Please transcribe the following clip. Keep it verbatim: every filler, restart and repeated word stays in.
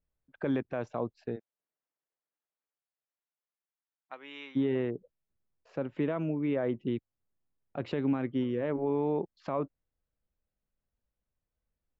कर लेता है साउथ से। अभी ये सरफिरा मूवी आई थी, अक्षय कुमार की है वो। साउथ।